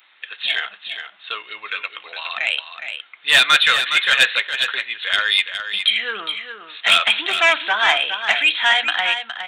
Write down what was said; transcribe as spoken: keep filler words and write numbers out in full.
That's true. Yeah, that's yeah. true. So it would end up with a lot. Right, right. Yeah, I'm not sure. Yeah, like, Taker has like this crazy varied, varied. I do. Stuff. I, I think it's outside. Every time I, I